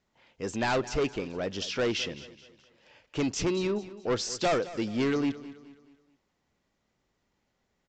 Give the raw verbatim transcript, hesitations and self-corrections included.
is now taking registration. Continue or start the yearly